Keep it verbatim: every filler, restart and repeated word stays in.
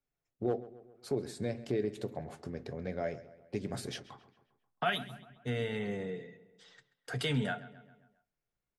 を、そうですね、経歴とかも含めてお願いできますでしょうか？はい。えー、竹宮